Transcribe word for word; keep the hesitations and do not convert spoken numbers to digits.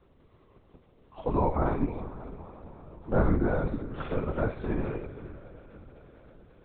خداوند بنده از خلقت